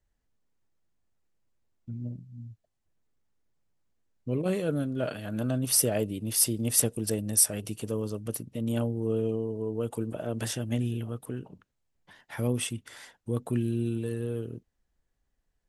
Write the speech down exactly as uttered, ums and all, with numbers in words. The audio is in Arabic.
مم. والله انا لا يعني انا نفسي عادي، نفسي نفسي اكل زي الناس عادي كده واظبط الدنيا و... واكل بقى بشاميل، واكل حواوشي، واكل